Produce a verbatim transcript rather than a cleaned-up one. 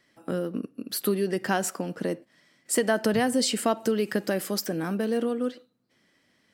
studiu de caz concret, se datorează și faptului că tu ai fost în ambele roluri?